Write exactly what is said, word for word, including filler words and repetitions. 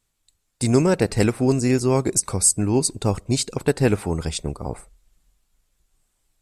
Die Nummer der Telefonseelsorge ist kostenlos und taucht nicht auf der Telefonrechnung auf.